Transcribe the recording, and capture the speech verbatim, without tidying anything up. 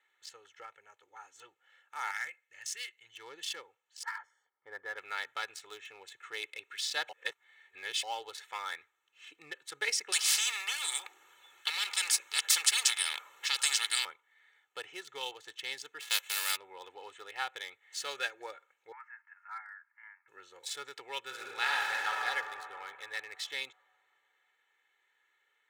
episodes dropping out the wazoo. Alright, that's it. Enjoy the show. In the dead of night, Biden's solution was to create a perception that this all was fine. He, so basically, he knew a month and some change ago how things were going. But his goal was to change the perception around the world of what was really happening. So that what? What was his desired end result? So that the world doesn't laugh at how bad everything's going, and that in exchange...